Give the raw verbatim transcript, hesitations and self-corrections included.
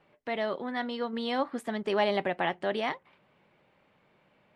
Pero un amigo mío, justamente igual en la preparatoria,